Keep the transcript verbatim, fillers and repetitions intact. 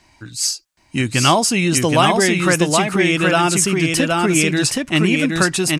You can also use you the library credits you created Odyssey to tip creators and even purchase